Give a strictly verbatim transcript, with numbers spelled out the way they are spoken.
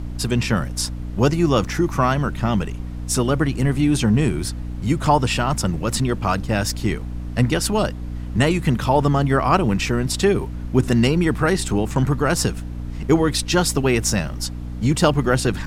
of insurance. Whether you love true crime or comedy, celebrity interviews or news, you call the shots on what's in your podcast queue. And guess what? Now you can call them on your auto insurance too with the Name Your Price tool from Progressive. It works just the way it sounds. You tell Progressive